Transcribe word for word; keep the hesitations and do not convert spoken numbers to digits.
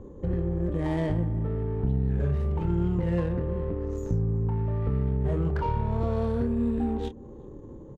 Look at her fingers and conjure